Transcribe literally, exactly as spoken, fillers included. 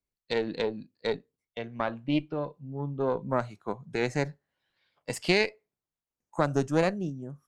el, el, el, el maldito mundo mágico. Debe ser... Es que cuando yo era niño,